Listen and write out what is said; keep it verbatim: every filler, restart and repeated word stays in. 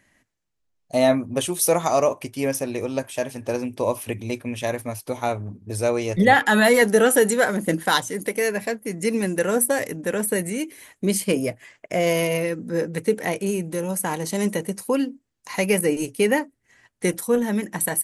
يعني بشوف صراحة آراء كتير، مثلا اللي يقول لك مش عارف انت لازم تقف رجليك مش عارف مفتوحة بزاوية ما. لا، ما هي الدراسة دي بقى ما تنفعش، انت كده دخلت الدين من دراسة، الدراسة دي مش هي. آه ب- بتبقى ايه الدراسة علشان انت تدخل حاجة زي كده، تدخلها من أساسها.